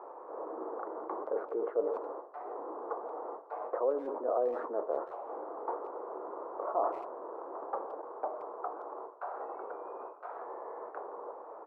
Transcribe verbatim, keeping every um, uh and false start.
Das geht schon toll mit nur einem Schnapper. Ha!